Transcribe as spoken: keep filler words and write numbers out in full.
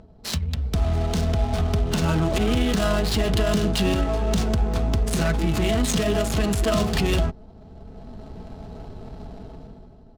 Hallo Ela, ich hätte einen Tipp. Sag wie wär's, stell das Fenster auf Kipp.